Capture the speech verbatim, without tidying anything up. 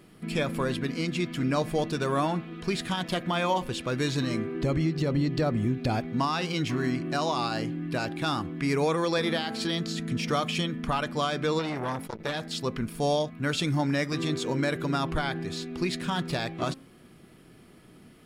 Careful has been injured through no fault of their own, please contact my office by visiting w w w dot my injury li dot com. Be it auto-related accidents, construction, product liability, wrongful death, slip and fall, nursing home negligence, or medical malpractice, please contact us.